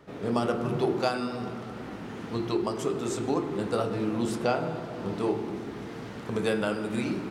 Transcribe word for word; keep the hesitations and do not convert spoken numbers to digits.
Memang ada peruntukan untuk maksud tersebut yang telah diluluskan untuk Kementerian Dalam Negeri.